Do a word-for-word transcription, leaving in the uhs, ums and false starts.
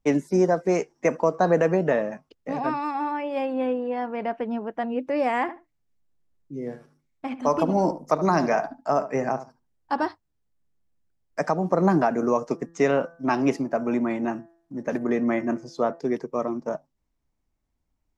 provinsi tapi tiap kota beda-beda ya kan? Oh iya iya iya beda penyebutan gitu ya. Iya. Eh Kalau tapi kamu pernah nggak? Oh ya, apa? eh, kamu pernah nggak dulu waktu kecil nangis minta beli mainan, minta dibeliin mainan sesuatu gitu ke orang tua?